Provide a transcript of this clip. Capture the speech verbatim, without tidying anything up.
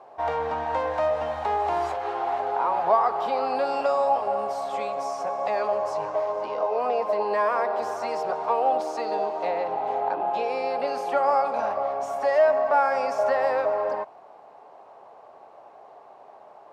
I'm walking alone, the streets are empty. The only thing I can see is my own silhouette. I'm getting stronger, step by step.